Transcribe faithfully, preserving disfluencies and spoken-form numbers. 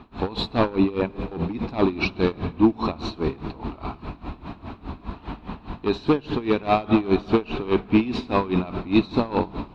postao je obitalište Duha Svetoga. Jer sve što je radio i sve što je pisao i napisao